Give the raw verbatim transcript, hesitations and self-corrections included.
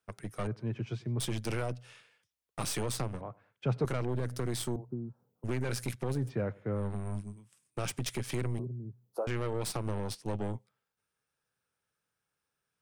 Napríklad je to niečo, čo si musíš držať asi osamela. Častokrát ľudia, ktorí sú v líderských pozíciách na špičke firmy, zažívajú osamelosť, lebo